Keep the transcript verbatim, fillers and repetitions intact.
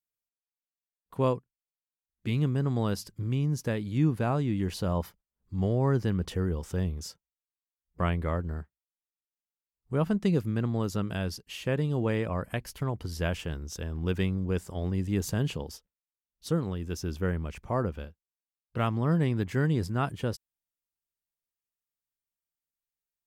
Quote, being a minimalist means that you value yourself more than material things. Brian Gardner. We often think of minimalism as shedding away our external possessions and living with only the essentials. Certainly, this is very much part of it. But I'm learning the journey is not just